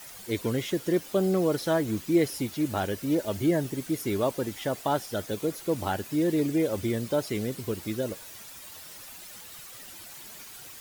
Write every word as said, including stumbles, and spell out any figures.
एकुणीसशें त्रेपन्न वर्सा यूपीएससीची भारतीय अभियांत्रिकी सेवा परीक्षा पास जातकच तो भारतीय रेल्वे अभियंता सेवेंत भरती जालो.